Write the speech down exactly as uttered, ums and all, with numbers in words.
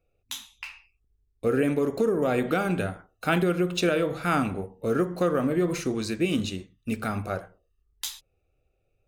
Orurembo rukuru rwa Uganda kandi orurikukirayo obuhango orurikukorerwamu eby'obushubuzi bingi ni Kampala.